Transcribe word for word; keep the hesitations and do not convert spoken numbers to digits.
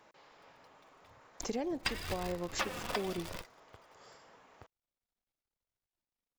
ты реально тупая вообще в корень